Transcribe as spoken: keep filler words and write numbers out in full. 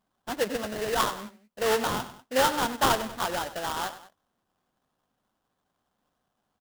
หนังสือพิมพ์มันมีหรือยังรู้มั้ยเรื่องน้ำตาเป็นข่าวใหญ่ไปแล้ว